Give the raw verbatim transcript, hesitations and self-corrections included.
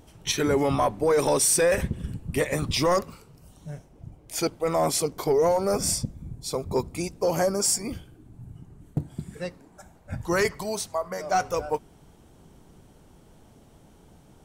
Chilling with my boy Jose, getting drunk, sipping on some Coronas, some Coquito Hennessy. Great Goose, my man got the